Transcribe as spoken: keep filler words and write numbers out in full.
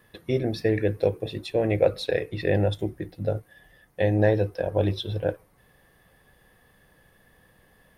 Ilmselgelt opositsiooni katse iseennast upitada, end näidata ja valitsusele